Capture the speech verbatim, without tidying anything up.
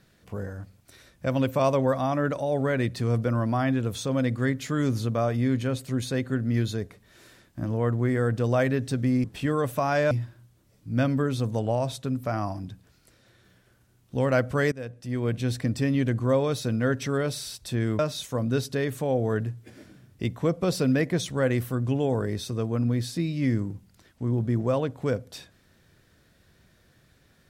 Prayer. Heavenly Father, we're honored already to have been reminded of so many great truths about you just through sacred music. And Lord, we are delighted to be purified members of the lost and found. Lord, I pray that you would just continue to grow us and nurture us to us from this day forward, equip us and make us ready for glory so that when we see you, we will be well equipped.